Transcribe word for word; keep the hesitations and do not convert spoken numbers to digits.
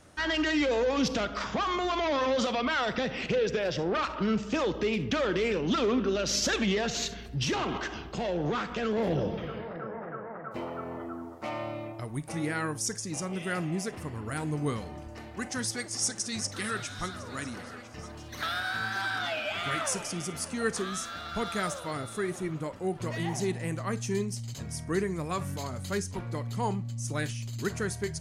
Planning to use to crumble the morals of America is this rotten, filthy, dirty, lewd, lascivious junk called rock and roll. A weekly hour of sixties underground music from around the world. Retrospect sixties Garage Punk Radio. Great sixties obscurities, podcast via free f m dot org dot n z and iTunes, and spreading the love via facebook dot com slash retrospect